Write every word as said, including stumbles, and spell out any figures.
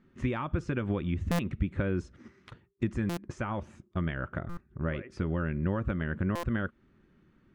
it's the opposite of what you think because it's in South America, right? right? So we're in North America. North America